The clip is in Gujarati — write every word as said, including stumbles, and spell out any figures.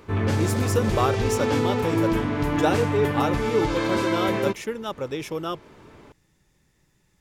ઈસવીસન બારમી સદીમાં થઈ હતી, જ્યારે તે ભારતીય ઉપખંડના દક્ષિણના પ્રદેશોના